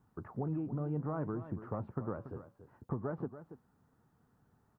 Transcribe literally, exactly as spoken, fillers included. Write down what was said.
For twenty-eight million drivers who trust Progressive. Progressive.